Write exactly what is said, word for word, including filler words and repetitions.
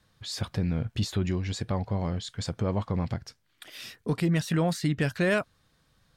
certaines pistes audio. Je ne sais pas encore ce que ça peut avoir comme impact. Ok, merci Laurent, c'est hyper clair.